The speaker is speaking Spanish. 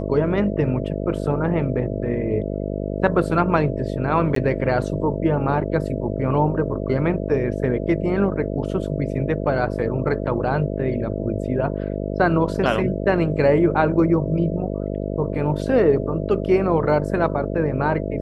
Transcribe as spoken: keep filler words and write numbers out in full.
Obviamente muchas personas en vez de, estas personas malintencionadas, en vez de crear su propia marca, su propio nombre, porque obviamente se ve que tienen los recursos suficientes para hacer un restaurante y la publicidad, o sea, no se Claro, sientan en crear ellos- algo ellos mismos, porque no sé, de pronto quieren ahorrarse la parte de marketing